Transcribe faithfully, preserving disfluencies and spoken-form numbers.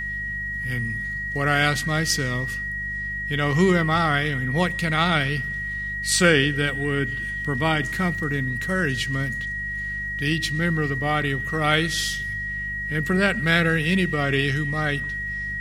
And what I ask myself, you know, who am I and what can I say that would provide comfort and encouragement to each member of the body of Christ, and for that matter, anybody who might